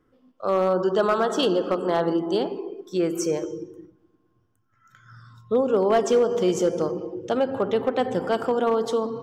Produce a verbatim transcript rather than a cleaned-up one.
દુધામામાજી લેખકને આવી રીતે કહે છે, હું રોવા જેવો થઈ જતો, તમે ખોટે ખોટા ધક્કા ખવડાવો છો,